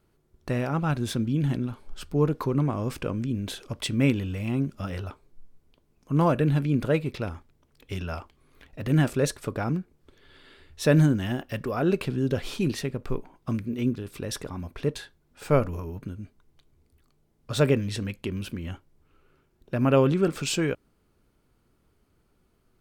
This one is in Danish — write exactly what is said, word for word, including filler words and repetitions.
Da jeg arbejdede som vinhandler, spurgte kunder mig ofte om vinens optimale lagring og alder. Hvornår er den her vin drikkeklar? Eller er den her flaske for gammel? Sandheden er, at du aldrig kan vide dig helt sikker på, om den enkelte flaske rammer plet, før du har åbnet den. Og så kan den ligesom ikke gemmes mere. Lad mig dog alligevel forsøge